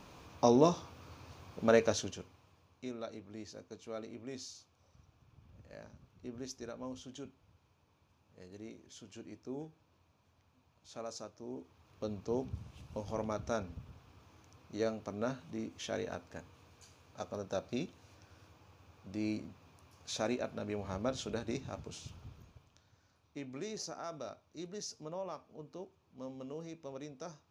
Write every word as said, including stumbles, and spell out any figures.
Allah mereka sujud. Illa iblis, kecuali iblis. Ya, iblis tidak mau sujud. Ya, jadi sujud itu salah satu bentuk penghormatan yang pernah disyariatkan. Akan tetapi di syariat Nabi Muhammad sudah dihapus. Iblis sa'aba, iblis menolak untuk memenuhi pemerintah